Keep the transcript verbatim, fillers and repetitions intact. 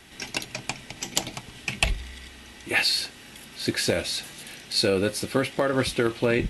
Yes, success. So that's the first part of our stir plate.